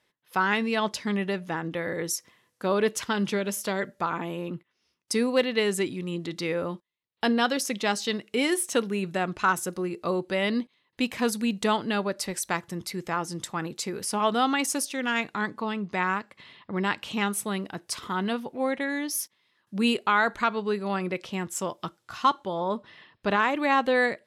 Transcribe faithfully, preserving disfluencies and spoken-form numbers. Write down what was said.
find the alternative vendors, go to Tundra to start buying, do what it is that you need to do. Another suggestion is to leave them possibly open because we don't know what to expect in two thousand twenty-two. So although my sister and I aren't going back and we're not canceling a ton of orders, we are probably going to cancel a couple, but I'd rather